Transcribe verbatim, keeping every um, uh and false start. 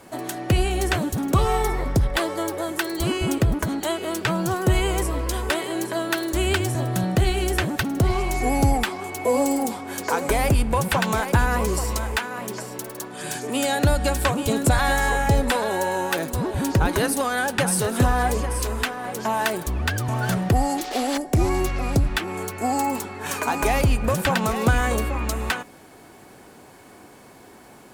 For my eyes, me I no get fucking time, oh. I just wanna get so high, high. Ooh, ooh, ooh, ooh, ooh. I get it, but for my mind.